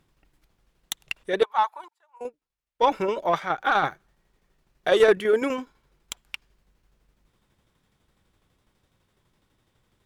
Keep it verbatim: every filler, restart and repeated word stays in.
Yɛde baako nkyɛmu bɔho ɔha a ɛyɛ aduonum.